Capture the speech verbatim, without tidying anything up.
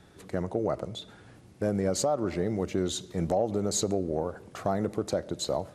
chemical weapons. Then the Assad regime, which is involved in a civil war, trying to protect itself,